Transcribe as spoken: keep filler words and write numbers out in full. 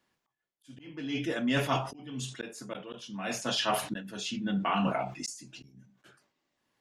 Zudem belegte er mehrfach Podiumsplätze bei deutschen Meisterschaften in verschiedenen Bahnrad-Disziplinen.